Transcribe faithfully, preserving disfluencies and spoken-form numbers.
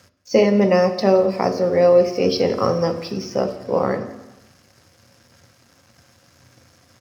San Miniato has a railway station on the Pisa Florence.